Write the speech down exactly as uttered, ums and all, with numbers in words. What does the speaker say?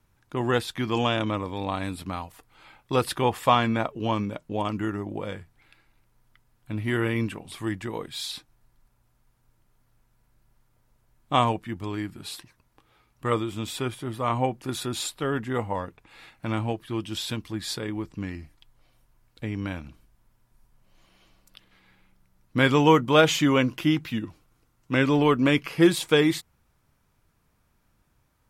Go rescue the lamb out of the lion's mouth. Let's go find that one that wandered away and hear angels rejoice. I hope you believe this, brothers and sisters. I hope this has stirred your heart, and I hope you'll just simply say with me, amen. May the Lord bless you and keep you. May the Lord make his face